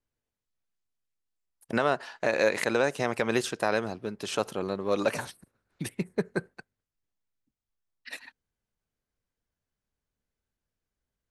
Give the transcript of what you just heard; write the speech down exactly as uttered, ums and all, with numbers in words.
انما آه، آه، خلي بالك هي ما كملتش في تعليمها، البنت الشاطره اللي انا بقول لك عنها دي.